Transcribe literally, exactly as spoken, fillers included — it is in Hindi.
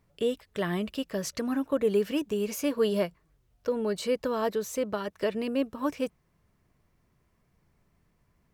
एक क्लाइंट के कस्टमरों को डिलीवरी देर से हुई है, तो मुझे तो आज उससे बात करने में बहुत हिच